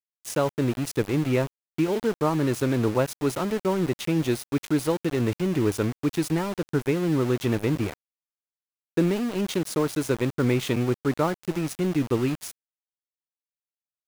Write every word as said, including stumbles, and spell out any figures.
itself in the east of India, the older Brahmanism in the west was undergoing the changes which resulted in the Hinduism, which is now the prevailing religion of India. The main ancient sources of information with regard to these Hindu beliefs